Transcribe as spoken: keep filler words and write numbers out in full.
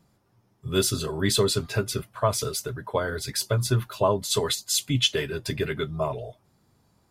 This is a resource-intensive process that requires expensive cloud-sourced speech data to get a good model.